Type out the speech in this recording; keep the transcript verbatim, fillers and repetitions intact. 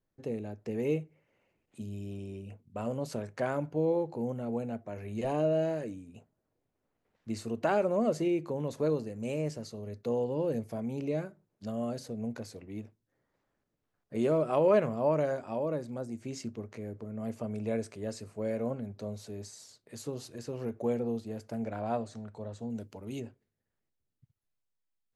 de la T V y vámonos al campo con una buena parrillada y disfrutar, ¿no? Así con unos juegos de mesa, sobre todo en familia. No, eso nunca se olvida. Y yo, ah, bueno, ahora, ahora es más difícil porque, bueno, hay familiares que ya se fueron, entonces esos, esos recuerdos ya están grabados en el corazón de por vida.